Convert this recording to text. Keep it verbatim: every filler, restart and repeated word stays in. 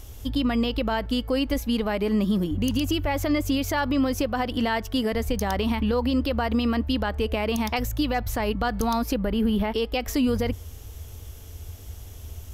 की मरने के बाद की कोई तस्वीर वायरल नहीं हुई। डीजीसी फैसल नसीर साहब भी मुल्क से बाहर इलाज की गरज से जा रहे हैं। लोग इनके बारे में मनफी बातें कह रहे हैं। एक्स की वेबसाइट बददुआओं से भरी हुई है। एक एक्स यूजर